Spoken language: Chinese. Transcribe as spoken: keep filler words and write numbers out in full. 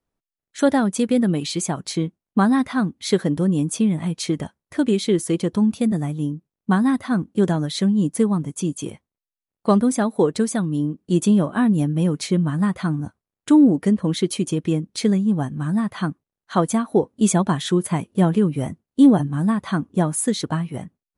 说到街边的美食小吃，麻辣烫是很多年轻人爱吃的，特别是随着冬天的来临，麻辣烫又到了生意最旺的季节。广东小伙周向明已经有二年没有吃麻辣烫了。中午跟同事去街边吃了一碗麻辣烫，好家伙，一小把蔬菜要六元，一碗麻辣烫要四十八元。